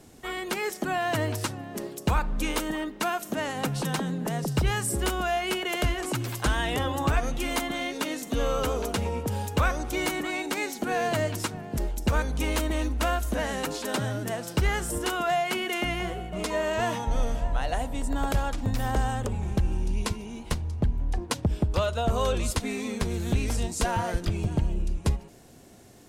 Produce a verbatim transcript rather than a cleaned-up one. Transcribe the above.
In His grace, walking in perfection, that's just the way it is. I am working in His glory, working in His grace, working in perfection, that's just the way it is. Yeah, my life is not ordinary, but the Holy Spirit lives inside me.